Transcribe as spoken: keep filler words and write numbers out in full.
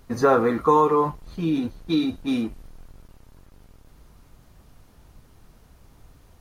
iniziava il coro hi hi hi.